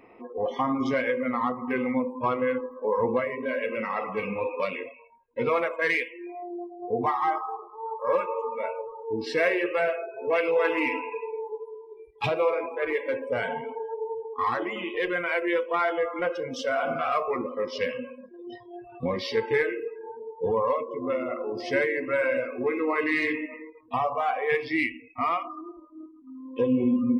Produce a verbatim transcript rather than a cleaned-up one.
وحمزة ابن عبد المطلب وعبيدة ابن عبد المطلب، هذول فريق. وبعد عتبة وشيبة والوليد، هذول الفريق الثاني. علي ابن أبي طالب لا تنسى أن أبو الحسين والشكل، وعتبة وشيبة والوليد آباء يزيد. ها